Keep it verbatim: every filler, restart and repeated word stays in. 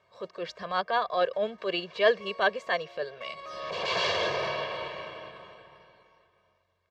खुदकुश धमाका और ओम पुरी जल्द ही पाकिस्तानी फिल्म में।